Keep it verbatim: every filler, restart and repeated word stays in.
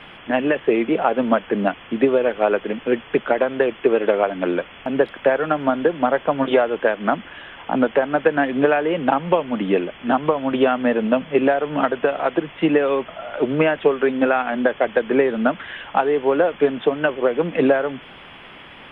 நல்ல செய்தி அது மட்டும்தான். இதுவரை காலத்திலும் எட்டு கடந்த எட்டு வருட காலங்கள்ல அந்த தருணம் வந்து மறக்க முடியாத தருணம். அந்த தருணத்தை நான் எங்களாலேயே நம்ப முடியல, நம்ப முடியாம இருந்தோம். எல்லாரும் அடுத்த அதிர்ச்சியில உண்மையா சொல்றீங்களா என்ற கட்டத்திலே இருந்தோம். அதே போல சொன்ன பிறகும் எல்லாரும்